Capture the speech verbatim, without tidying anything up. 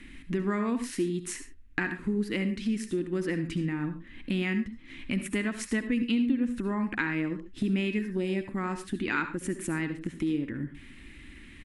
The row of seats at whose end he stood was empty now, and, instead of stepping into the thronged aisle, he made his way across to the opposite side of the theater.